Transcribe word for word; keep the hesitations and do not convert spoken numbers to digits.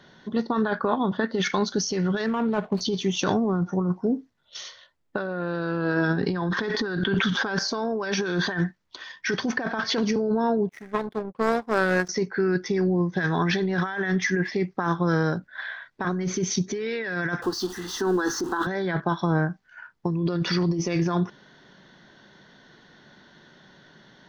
Complètement d'accord, en fait, et je pense que c'est vraiment de la prostitution, euh, pour le coup. Euh, et en fait, de toute façon, ouais, je, enfin, je trouve qu'à partir du moment où tu vends ton corps, euh, c'est que t'es, enfin, en général, hein, tu le fais par, euh, par nécessité. Euh, la prostitution, bah, c'est pareil, à part, euh, on nous donne toujours des exemples